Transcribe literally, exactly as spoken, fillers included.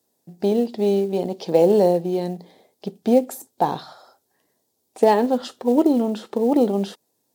Bild wie, wie eine Quelle, wie ein Gebirgsbach, der einfach sprudelt und sprudelt und sprudelt.